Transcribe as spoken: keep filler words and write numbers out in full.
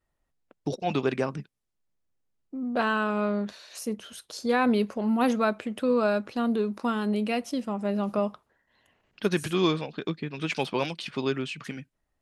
Pourquoi on devrait le garder? Bah, c'est tout ce qu'il y a, mais pour moi, je vois plutôt, heu, plein de points négatifs, en fait, encore. Toi, t'es plutôt euh, centré. Ok, donc toi, tu penses vraiment qu'il faudrait le supprimer.